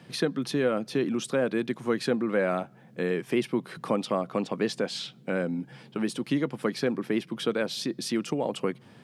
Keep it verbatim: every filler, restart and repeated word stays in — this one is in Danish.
Eksempel til at, til at illustrere det, det kunne for eksempel være øh, Facebook kontra, kontra Vestas. Um, så hvis du kigger på for eksempel Facebook, så er deres C O to aftryk